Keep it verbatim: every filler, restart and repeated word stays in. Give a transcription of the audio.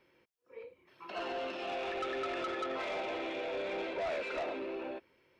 Viacom.